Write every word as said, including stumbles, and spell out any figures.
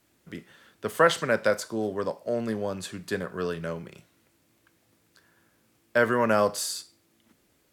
The freshmen at that school were the only ones who didn't really know me. Everyone else